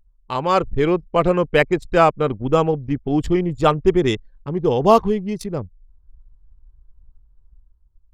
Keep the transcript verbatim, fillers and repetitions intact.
আমার ফেরত পাঠানো প্যাকেজটা আপনার গুদাম অবধি পৌঁছয়নি জানতে পেরে আমি তো অবাক হয়ে গিয়েছিলাম!